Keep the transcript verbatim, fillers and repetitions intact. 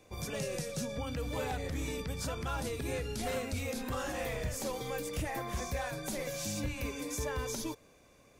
You wonder where I be, bitch, I'm out here getting paid, getting money. So much cash, I gotta take shit. Sign super.